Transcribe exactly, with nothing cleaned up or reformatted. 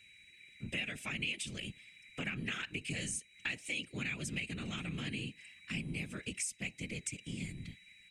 better financially, but I'm not, because I think when I was making a lot of money, I never expected it to end.